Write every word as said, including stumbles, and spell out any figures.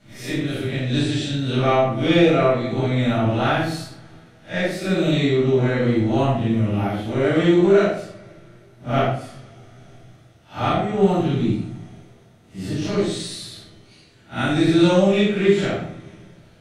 significant decisions about where are we going in our lives. Externally you do whatever you want in your lives, whatever you're good at. But how do you want to be is a choice. And this is the only creature